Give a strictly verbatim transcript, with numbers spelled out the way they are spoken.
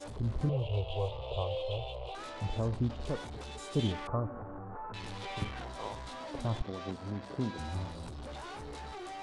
continued his work of conquest until he took the city of Carthage, capital of his new kingdom.